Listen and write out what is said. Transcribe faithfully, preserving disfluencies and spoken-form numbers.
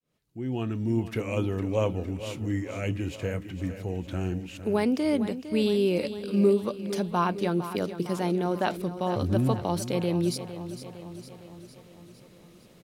We want to move to other levels. We, I just have to be full-time. When did we move to Bob Young Field? Because I know that football, the football stadium used to...